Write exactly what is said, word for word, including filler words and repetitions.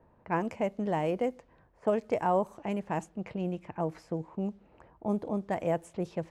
Krankheiten leidet, sollte auch eine Fastenklinik aufsuchen und unter ärztlicher